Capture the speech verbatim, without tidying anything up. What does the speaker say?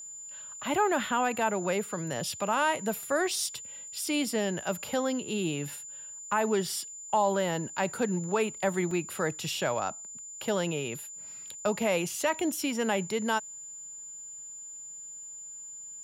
I don't know how I got away from this, but I the first season of Killing Eve, I was all in. I couldn't wait every week for it to show up. Killing Eve. Okay, second season, I did not